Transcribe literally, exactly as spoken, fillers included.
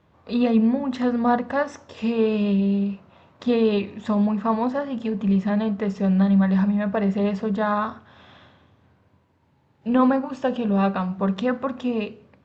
Y hay muchas marcas que, que son muy famosas y que utilizan el testeo en animales. A mí me parece eso ya... No me gusta que lo hagan. ¿Por qué? Porque